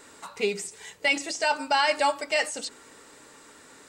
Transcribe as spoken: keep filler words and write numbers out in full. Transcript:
Peeps. Thanks for stopping by. Don't forget, subscribe.